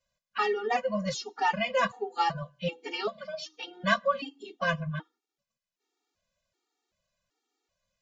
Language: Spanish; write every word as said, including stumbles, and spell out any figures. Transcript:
A lo largo de su carrera ha jugado, entre otros, en Napoli y Parma.